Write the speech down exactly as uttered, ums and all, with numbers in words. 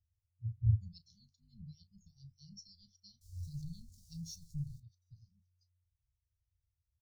Übertretungen werden für einen Einzelrichter, Vergehen für einen Schützengericht verhängt.